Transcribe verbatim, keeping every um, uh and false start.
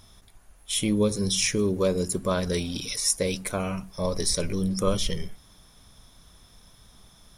She wasn't sure whether to buy the estate car or the saloon version.